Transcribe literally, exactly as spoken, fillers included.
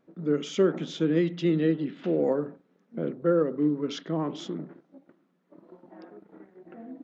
the circuits in eighteen eighty-four at Baraboo, Wisconsin.